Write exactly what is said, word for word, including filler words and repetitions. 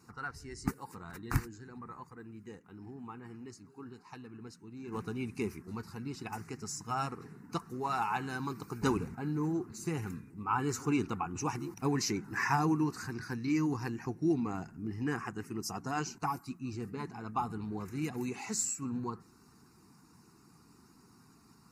أطراف سياسية أخرى اللي نوجه لها مرة أخرى النداء أنه هو معناها الناس الكل تتحلى بالمسؤولية الوطنية الكافية وما تخليش العركات الصغار تقوى على منطقة الدولة، أنه تساهم مع ناس آخرين طبعا مش وحدي. أول شيء نحاولوا نخليوا هالحكومة من هنا حتى ألفين وتسعة عشر تعطي إجابات على بعض المواضيع ويحسوا المواطنين